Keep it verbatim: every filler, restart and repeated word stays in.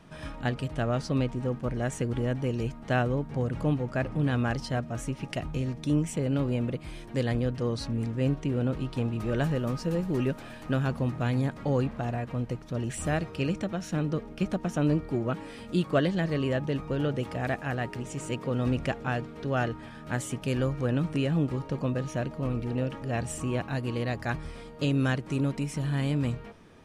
al que estaba sometido por la seguridad del Estado por convocar una marcha pacífica el quince de noviembre del año dos mil veintiuno y quien vivió las del once de julio, nos acompaña hoy para contextualizar qué le está pasando, qué está pasando en Cuba y cuál es la realidad del pueblo de cara a la crisis económica actual. Así que los buenos días, un gusto conversar con Junior García Aguilera acá en Martí Noticias A M.